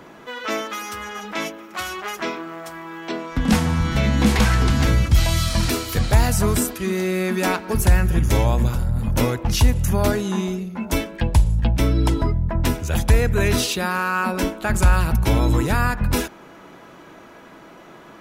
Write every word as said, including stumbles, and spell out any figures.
Тебе зустрів я у центрі Львова, очі твої завжди блищали так загадково, як